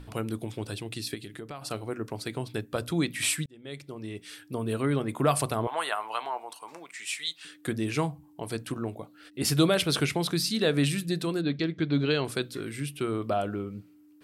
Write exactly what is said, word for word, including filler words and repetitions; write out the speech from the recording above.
problème de confrontation qui se fait quelque part, c'est qu'en fait le plan séquence n'aide pas tout et tu suis des mecs dans des, dans des rues, dans des couloirs, enfin t'as un moment, il y a un, vraiment un ventre mou où tu suis que des gens en fait tout le long quoi. Et c'est dommage parce que je pense que s'il avait juste détourné de quelques degrés en fait, juste euh, bah, le,